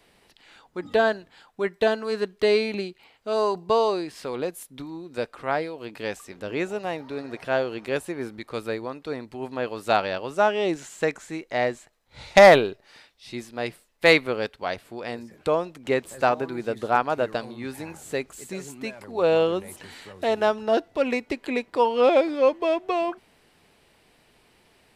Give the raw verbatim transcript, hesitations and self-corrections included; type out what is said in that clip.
We're done. We're done with the daily. Oh boy. So let's do the cryo-regressive. The reason I'm doing the cryo-regressive is because I want to improve my Rosaria. Rosaria is sexy as hell. She's my favorite waifu, and don't get started with the drama that I'm using sexistic words and I'm not politically correct.